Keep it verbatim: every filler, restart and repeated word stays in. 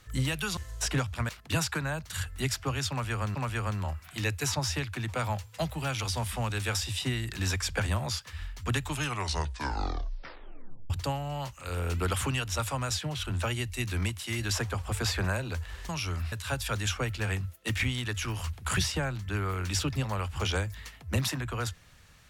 Il y a deux ans, ce qui leur permet de bien se connaître et explorer son environnement. Il est essentiel que les parents encouragent leurs enfants à diversifier les expériences pour découvrir leurs intérêts. Important euh, de leur fournir des informations sur une variété de métiers et de secteurs professionnels. L'enjeu est de faire des choix éclairés. Et puis, il est toujours crucial de les soutenir dans leurs projets, même s'ils ne correspondent